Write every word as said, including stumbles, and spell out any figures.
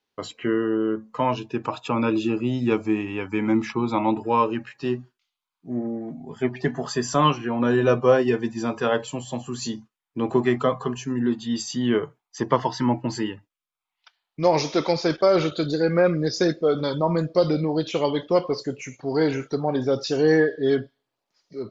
Parce que quand j'étais parti en Algérie, il y avait, il y avait même chose, un endroit réputé ou réputé pour ses singes, et on allait là-bas, il y avait des interactions sans souci. Donc, ok, com- comme tu me le dis ici, euh, c'est pas forcément conseillé. Non, je te conseille pas, je te dirais même, n'essaye pas, n- n'emmène pas de nourriture avec toi parce que tu pourrais justement les attirer et euh,